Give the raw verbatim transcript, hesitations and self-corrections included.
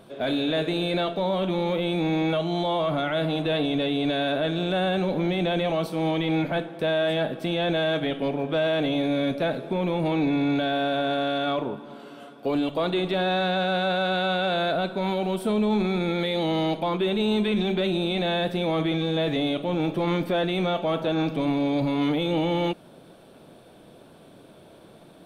الذين قالوا إن الله عهد إلينا ألا نؤمن لرسول حتى يأتينا بقربان تأكله النار قل قد جاءكم رسل من قبلي بالبينات وبالذي قلتم فلم قتلتموهم إن